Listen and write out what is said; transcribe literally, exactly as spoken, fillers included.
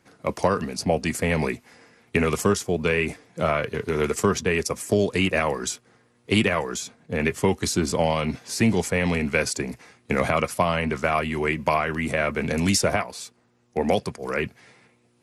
apartments, multifamily. You know, the first full day, uh, the first day, it's a full eight hours, eight hours, and it focuses on single-family investing, you know, how to find, evaluate, buy, rehab, and, and lease a house, or multiple, right?